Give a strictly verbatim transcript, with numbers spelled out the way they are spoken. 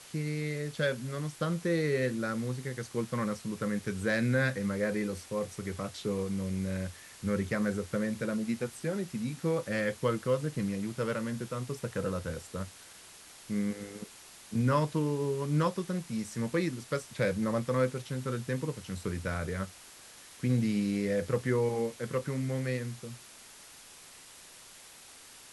Che, cioè, nonostante la musica che ascolto non è assolutamente zen e magari lo sforzo che faccio non, non richiama esattamente la meditazione, ti dico, è qualcosa che mi aiuta veramente tanto a staccare la testa. Mm, noto, noto tantissimo, poi spesso, cioè, il novantanove per cento del tempo lo faccio in solitaria, quindi è proprio, è proprio un momento.